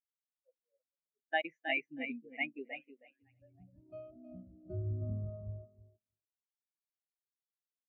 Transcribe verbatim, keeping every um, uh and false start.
Nice, nice, nice. Thank you, thank you, thank you.